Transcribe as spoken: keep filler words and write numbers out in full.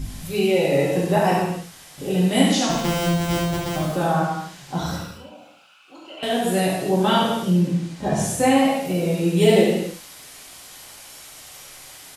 ואת האלמנט שם, הוא אמר, אם תעשה ילד,